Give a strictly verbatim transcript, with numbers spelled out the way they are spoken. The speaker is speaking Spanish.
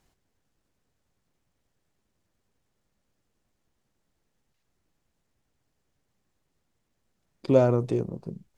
Claro, entiendo, entiendo.